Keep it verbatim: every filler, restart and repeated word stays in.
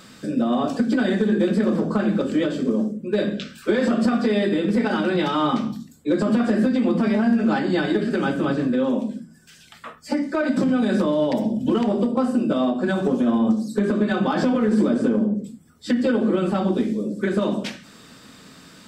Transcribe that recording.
특히나 얘들은 냄새가 독하니까 주의하시고요. 근데 왜 접착제에 냄새가 나느냐, 이거 접착제 쓰지 못하게 하는 거 아니냐 이렇게들 말씀하시는데요. 색깔이 투명해서 물하고 똑같습니다. 그냥 보면. 그래서 그냥 마셔버릴 수가 있어요. 실제로 그런 사고도 있고요. 그래서